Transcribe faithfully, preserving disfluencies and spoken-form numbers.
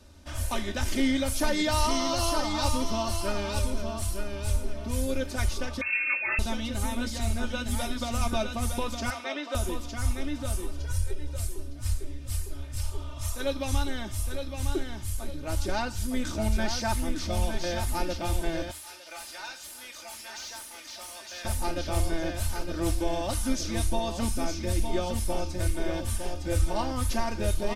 آی دخیل شیاد ابو قاسم دور تک تک آدم این همه سینه زدی ولی برای ابوالفضل باز کم نمیذاری کم نمیذاری دلت با منه دلت با منه رجز میخونه شهنشاه القمه القمه رو بازوش یه بازو بنده یا فاطمه به ما کرده